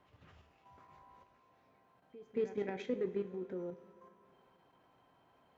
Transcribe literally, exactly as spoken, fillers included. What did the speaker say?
песни рашида бейбутова.